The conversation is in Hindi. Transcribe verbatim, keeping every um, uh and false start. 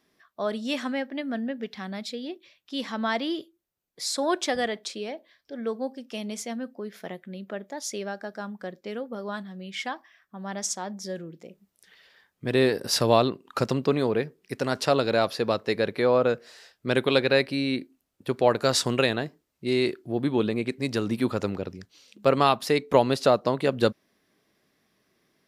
और ये हमें अपने मन में बिठाना चाहिए कि हमारी सोच अगर अच्छी है तो लोगों के कहने से हमें कोई फर्क नहीं पड़ता। सेवा का काम करते रहो, भगवान हमेशा हमारा साथ ज़रूर देगा। मेरे सवाल ख़त्म तो नहीं हो रहे, इतना अच्छा लग रहा है आपसे बातें करके। और मेरे को लग रहा है कि जो पॉडकास्ट सुन रहे हैं ना, ये वो भी बोलेंगे कि इतनी जल्दी क्यों ख़त्म कर दिया। पर मैं आपसे एक प्रॉमिस चाहता हूँ कि आप जब